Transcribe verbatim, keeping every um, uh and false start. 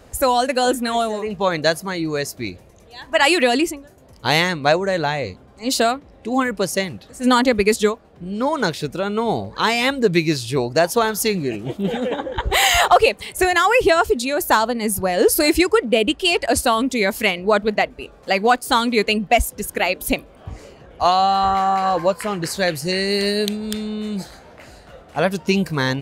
So all the girls know. Selling point. That's my U S P. Yeah. But are you really single? I am. Why would I lie? Are you sure? two hundred percent. This is not your biggest joke? No, Nakshatra, no. I am the biggest joke. That's why I'm single. Okay, so now we're here for Jio Sawan as well. So if you could dedicate a song to your friend, what would that be? Like, what song do you think best describes him? Uh, what song describes him? I'll have to think, man.